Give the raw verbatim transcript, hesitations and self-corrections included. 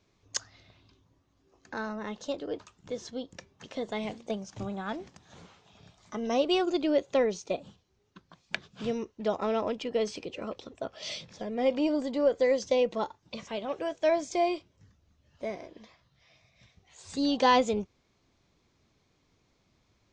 Um, I can't do it this week because I have things going on. I might be able to do it Thursday. You don't. I don't want you guys to get your hopes up though. So I might be able to do it Thursday, but if I don't do it Thursday, then see you guys in